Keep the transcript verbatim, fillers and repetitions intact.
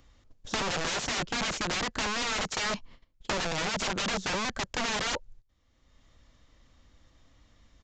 இந்த மாசம் அக்கீரசி வேற கண்ணா ஆயிடுச்சே. எங்க மேனேஜர் வேற என்ன கத்துவாரோ.